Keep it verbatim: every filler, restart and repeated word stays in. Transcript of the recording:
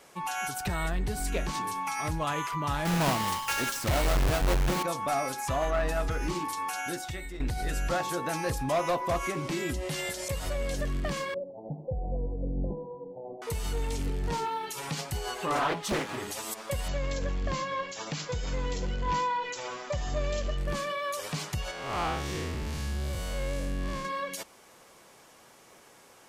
It's kinda sketchy, unlike my mommy. It's all I ever think about, it's all I ever eat. This chicken is fresher than this motherfucking beef. Fried chicken. Ah.